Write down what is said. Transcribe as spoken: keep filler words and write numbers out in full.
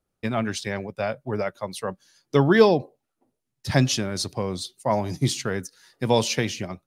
and understand what that where that comes from. The real tension, I suppose, following these trades involves Chase Young.